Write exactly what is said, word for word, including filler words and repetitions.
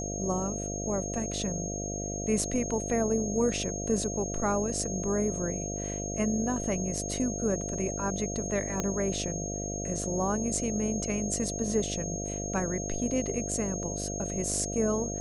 love, or affection. These people fairly worship physical prowess and bravery, and nothing is too good for the object of their adoration, as long as he maintains his position by repeated examples of his skill